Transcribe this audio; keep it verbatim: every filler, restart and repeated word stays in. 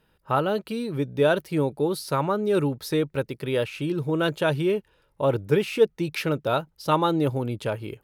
हालाँकि, विद्यार्थियों को सामान्य रूप से प्रतिक्रियाशील होना चाहिए और दृश्य तीक्ष्णता सामान्य होनी चाहिए।